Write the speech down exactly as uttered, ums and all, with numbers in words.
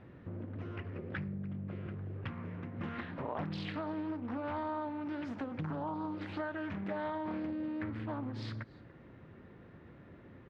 Watch from the ground as the gold flutters down from the sky.